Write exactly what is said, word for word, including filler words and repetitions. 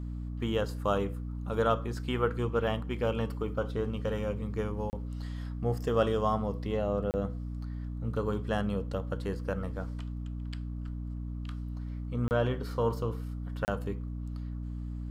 P S five. अगर आप इस कीवर्ड के ऊपर रैंक भी कर लें तो कोई परचेज नहीं करेगा, क्योंकि वो मुफ्त वाली आवाम होती है और उनका कोई प्लान नहीं होता परचेज करने का। Invalid source of traffic,